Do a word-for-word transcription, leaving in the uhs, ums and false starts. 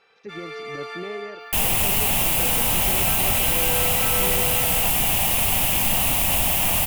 games, the player